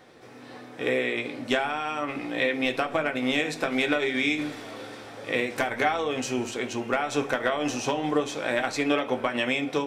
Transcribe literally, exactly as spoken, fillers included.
Eh, ya eh, mi etapa de la niñez también la viví eh, cargado en sus, en sus brazos, cargado en sus hombros, eh, haciendo el acompañamiento